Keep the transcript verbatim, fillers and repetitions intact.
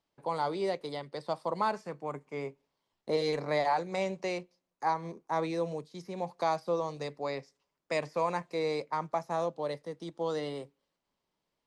con la vida que ya empezó a formarse, porque eh, realmente han ha habido muchísimos casos donde pues personas que han pasado por este tipo de,